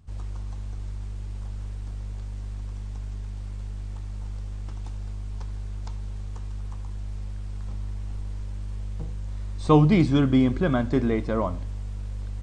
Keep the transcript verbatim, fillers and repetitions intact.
So these will be implemented later on.